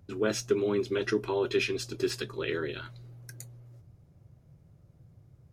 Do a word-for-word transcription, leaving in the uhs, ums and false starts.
West Des Moines Metropolitan Statistical Area.